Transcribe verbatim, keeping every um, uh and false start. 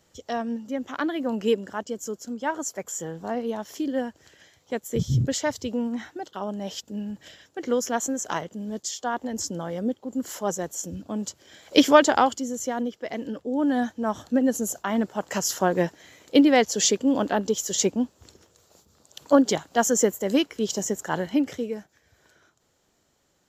ähm, dir ein paar Anregungen geben, gerade jetzt so zum Jahreswechsel, weil ja viele jetzt sich beschäftigen mit Rauhnächten, mit Loslassen des Alten, mit Starten ins Neue, mit guten Vorsätzen. Und ich wollte auch dieses Jahr nicht beenden, ohne noch mindestens eine Podcast-Folge in die Welt zu schicken und an dich zu schicken. Und ja, das ist jetzt der Weg, wie ich das jetzt gerade hinkriege.